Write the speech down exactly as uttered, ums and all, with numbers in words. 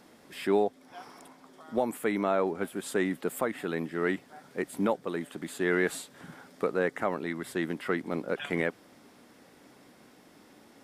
sure. One female has received a facial injury. It's not believed to be serious, but they're currently receiving treatment at King Edward.